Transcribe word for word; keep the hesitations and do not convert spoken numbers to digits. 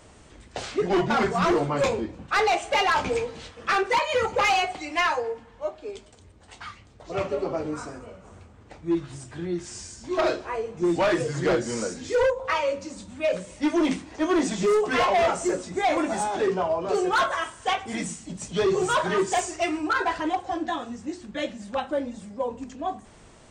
You will do it in your mind today. Alex, tell her. I'm telling you quietly now. Okay. What I'm talking about inside. You're a disgrace. You are a disgrace. Why is this guy doing like this? You are a disgrace. Even if, even if you display, I will not accept it. Even if it's play now, I will not accept it. Do not accept it. It is, it's, you're a disgrace. Do not accept it. A man that cannot come down on his knees to beg his wife when he's wrong. You do not.